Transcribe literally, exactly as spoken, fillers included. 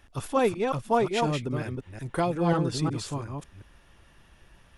A fight, yeah, a fight, yeah, the man, and crowded around the scene was fun.